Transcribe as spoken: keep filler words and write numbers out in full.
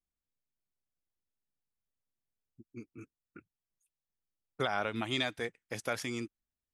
Claro, imagínate estar sin